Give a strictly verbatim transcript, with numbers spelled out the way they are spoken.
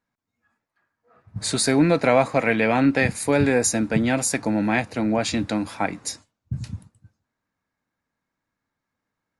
Su segundo trabajo relevante fue el de desempeñarse como maestro en Washington Heights.